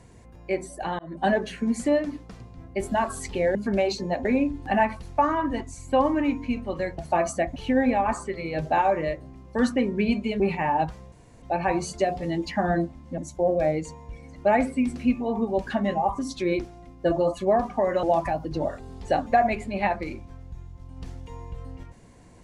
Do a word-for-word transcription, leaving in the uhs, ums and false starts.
It's um, unobtrusive. It's not scary information that we, and I found that so many people, their five-second curiosity about it. First, they read the we have about how you step in and turn, you know, it's four ways. But I see people who will come in off the street, they'll go through our portal, walk out the door. So that makes me happy.